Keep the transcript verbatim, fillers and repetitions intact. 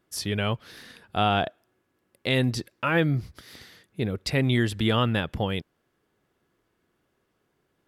you know? Uh, and I'm, you know, ten years beyond that point.